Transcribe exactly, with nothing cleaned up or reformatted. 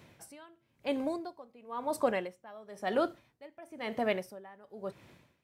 En Mundo continuamos con el estado de salud del presidente venezolano Hugo Chávez.